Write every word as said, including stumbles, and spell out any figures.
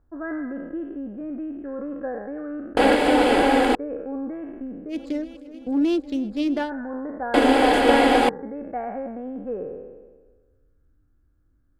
One निक्की चीजें दी चोरी करदे होई ते उंदे खीते च उनें चीजें दा मुल्ल तारने आस्तै बचदे पैहे नहीं हे।